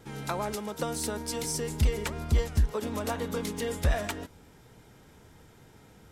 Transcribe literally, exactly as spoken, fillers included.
àwa lọmọ tó ń sọ tí ó ṣe ké, orí mọ́ládé gbé mi dé bẹ́ẹ̀.